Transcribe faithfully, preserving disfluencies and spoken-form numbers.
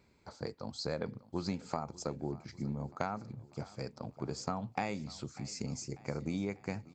afetam o cérebro, os infartos agudos do miocárdio, que afetam o coração, a insuficiência cardíaca